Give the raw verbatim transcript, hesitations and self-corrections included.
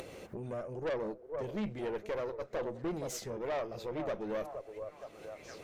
un, un ruolo terribile perché era trattato benissimo, però la sua vita poteva